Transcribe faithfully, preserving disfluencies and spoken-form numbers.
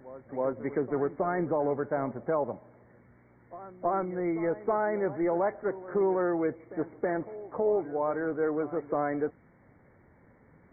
was because there were signs all over town to tell them. On the uh, sign of the electric cooler which dispensed cold water, there was a sign that